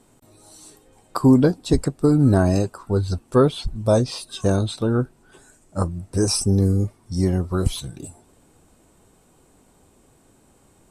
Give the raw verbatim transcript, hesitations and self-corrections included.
Khuda Chikrapu Naik was the first Vice-Chancellor of this new university.